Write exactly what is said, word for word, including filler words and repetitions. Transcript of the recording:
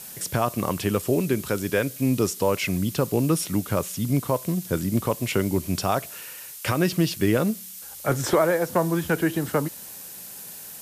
Experten am Telefon, den Präsidenten des Deutschen Mieterbundes, Lukas Siebenkotten. Herr Siebenkotten, schönen guten Tag. Kann ich mich wehren? Also zuallererst mal muss ich natürlich dem Vermieter